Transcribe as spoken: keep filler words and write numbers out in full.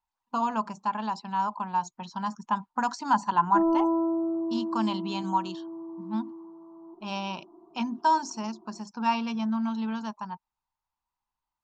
todo lo que está relacionado con las personas que están próximas a la muerte y con el bien morir. Ujú. Eh, entonces, pues estuve ahí leyendo unos libros de tana